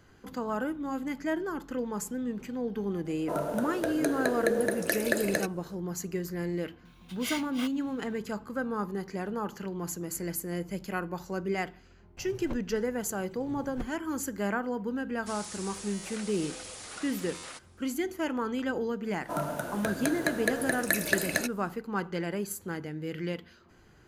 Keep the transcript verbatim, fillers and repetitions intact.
Ortaları müavinətlərin artırılmasının mümkün olduğunu deyib. May-iyun aylarında büdcəyə yenidən baxılması gözlənilir. Bu zaman minimum əmək haqqı və müavinətlərin artırılması məsələsinə də təkrar baxıla bilər. Çünki büdcədə vəsait olmadan hər hansı qərarla bu məbləği artırmaq mümkün deyil. Düzdür, prezident fərmanı ilə ola bilər, amma yenə də belə qərar büdcədəki müvafiq maddələrə istinadən verilir.